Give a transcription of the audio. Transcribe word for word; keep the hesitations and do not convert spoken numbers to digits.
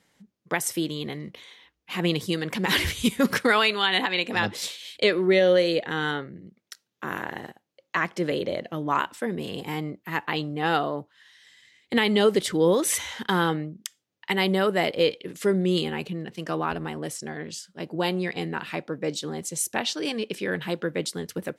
breastfeeding and having a human come out of you, growing one and having it come out, it really um, uh, activated a lot for me. And I, I know, and I know the tools, um, and I know that it, for me, and I can think a lot of my listeners, like when you're in that hypervigilance, especially in, if you're in hypervigilance with a